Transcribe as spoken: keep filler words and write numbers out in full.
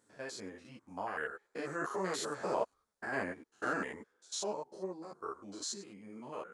has a deep mire and requires her help, and earning saw a poor leper in the city in mud.